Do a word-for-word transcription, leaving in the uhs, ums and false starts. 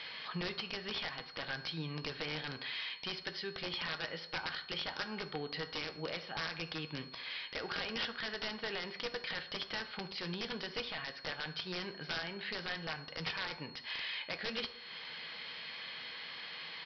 nötige Sicherheitsgarantien gewähren. Diesbezüglich habe es beachtliche Angebote der U S A gegeben. Der ukrainische Präsident Selenskyj bekräftigte, funktionierende Sicherheitsgarantien seien für sein Land entscheidend. Er kündigte